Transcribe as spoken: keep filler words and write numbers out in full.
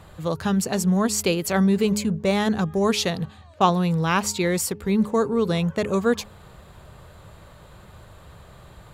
comes as more states are moving to ban abortion following last year's Supreme Court ruling that overturned